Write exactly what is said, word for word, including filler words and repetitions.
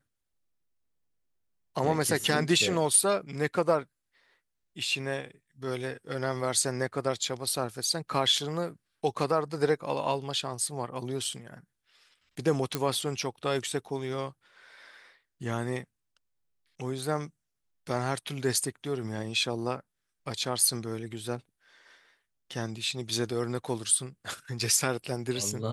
Ama Ya mesela kendi işin kesinlikle. olsa ne kadar işine böyle önem versen, ne kadar çaba sarf etsen karşılığını o kadar da direkt al alma şansın var. Alıyorsun yani. Bir de motivasyon çok daha yüksek oluyor. Yani o yüzden ben her türlü destekliyorum yani. İnşallah açarsın böyle güzel. Kendi işini bize de örnek olursun. Cesaretlendirirsin.